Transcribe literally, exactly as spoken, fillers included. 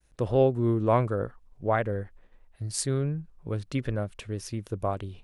The hole grew longer, wider, and soon was deep enough to receive the body.